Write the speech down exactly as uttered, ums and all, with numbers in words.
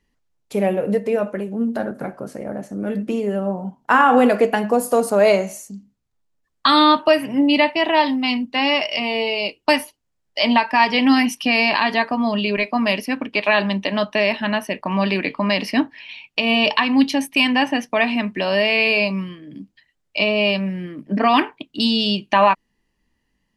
Que era lo, yo te iba a preguntar otra cosa y ahora se me olvidó. Ah, bueno, ¿qué tan costoso es? Ah, pues mira que realmente, eh, pues en la calle no es que haya como un libre comercio, porque realmente no te dejan hacer como libre comercio. Eh, hay muchas tiendas, es por ejemplo de mm, em, ron y tabaco.